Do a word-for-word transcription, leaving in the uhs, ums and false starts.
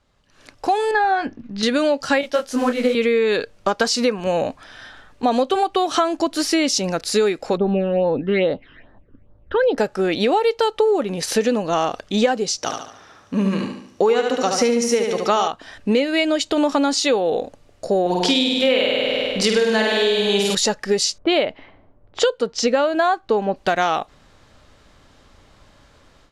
こんな自分を変えたつもりでいる私でも、まあもともと反骨精神が強い子供で、とにかく言われた通りにするのが嫌でした。うん。親とか先生とか、目上の人の話をこう聞いて、自分なりに咀嚼して、ちょっと違うなと思ったら、